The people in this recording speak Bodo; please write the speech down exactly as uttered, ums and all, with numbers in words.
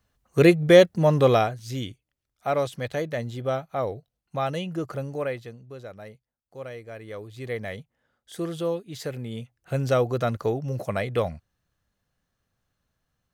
ऋग्वेद मन्डला जि, आरज मेथाइ दाइनजिबा आव मानै गोख्रों गरायजों बोजानाय गराय गारियाव जिरायनाय सूर्य ईसोरनि होनजाव गोदानखौ मुंख'नाय दं।